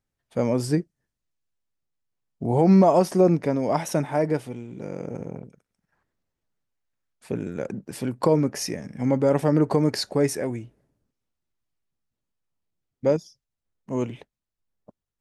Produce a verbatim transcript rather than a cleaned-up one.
فاهم قصدي؟ وهم اصلا كانوا احسن حاجة في ال في ال في الكوميكس، يعني هم بيعرفوا يعملوا كوميكس كويس قوي. بس قول.